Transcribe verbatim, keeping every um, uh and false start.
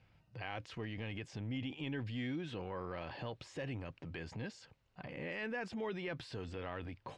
That's where you're going to get some media interviews or uh, help setting up the business. And that's more the episodes that are the